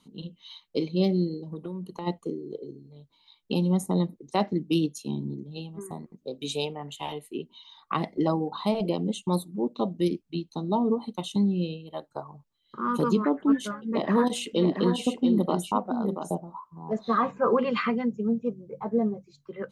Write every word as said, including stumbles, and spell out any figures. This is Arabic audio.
ايه اللي هي الهدوم بتاعت ال... ال... يعني مثلا بتاعت البيت، يعني اللي هي مم. مثلا بيجامة مش عارف ايه. ع- لو حاجة مش مظبوطة بي- بيطلعوا روحك عشان يرجعوها. اه فدي طبعا برضو برضه عندك مشكلة. هو حق. ش... ال- هو الشوبينج بقى صعب الشوبينج قوي بقى صعب. بصراحة. بس عارفة قولي الحاجة انت وانت قبل ما تشتري